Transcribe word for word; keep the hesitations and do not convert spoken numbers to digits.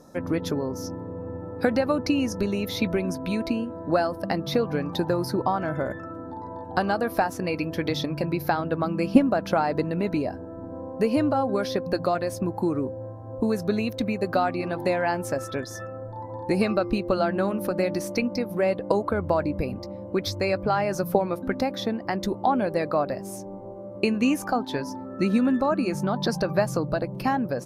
rituals. Her devotees believe she brings beauty, wealth, and children to those who honor her. Another fascinating tradition can be found among the Himba tribe in Namibia. The Himba worship the goddess Mukuru, who is believed to be the guardian of their ancestors. The Himba people are known for their distinctive red ochre body paint, which they apply as a form of protection and to honor their goddess. In these cultures, the human body is not just a vessel but a canvas